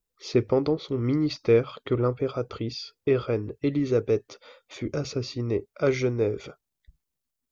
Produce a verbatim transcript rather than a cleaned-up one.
C'est pendant son ministère que l'impératrice et reine Élisabeth fut assassinée à Genève.